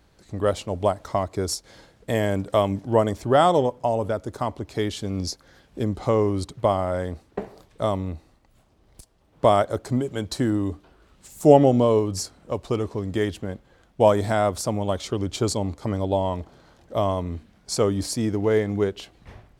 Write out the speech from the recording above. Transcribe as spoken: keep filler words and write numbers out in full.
the Congressional Black Caucus, and um, running throughout all, all of that, the complications imposed by, um, by a commitment to formal modes of political engagement, while you have someone like Shirley Chisholm coming along. Um, so you see the way in which